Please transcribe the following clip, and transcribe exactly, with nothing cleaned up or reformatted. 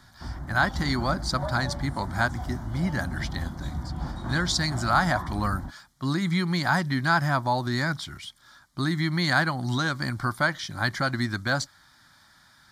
And I tell you what, sometimes people have had to get me to understand things. And there's things that I have to learn. Believe you me, I do not have all the answers. Believe you me, I don't live in perfection. I try to be the best.